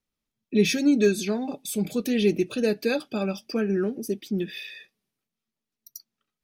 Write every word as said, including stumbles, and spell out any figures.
Les chenilles de ce genre sont protégées des prédateurs par leurs poils longs épineux.